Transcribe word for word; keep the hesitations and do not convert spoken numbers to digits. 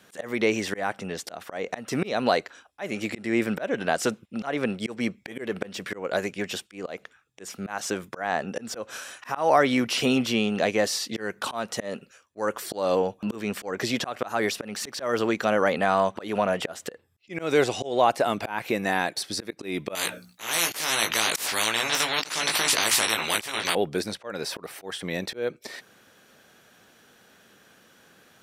Every day he's reacting to stuff, right? And to me, I'm like, I think you can do even better than that. So not even you'll be bigger than Ben Shapiro. I think you'll just be like this massive brand. And so how are you changing, I guess, your content workflow moving forward? Because you talked about how you're spending six hours a week on it right now, but you want to adjust it. You know, there's a whole lot to unpack in that specifically, but I kind of got thrown into the world of content creation. Actually, I didn't want to. It was my old business partner that sort of forced me into it.